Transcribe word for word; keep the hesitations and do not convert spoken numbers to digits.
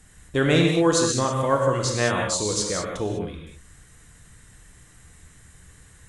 Their main force is not far from us now, so a scout told me.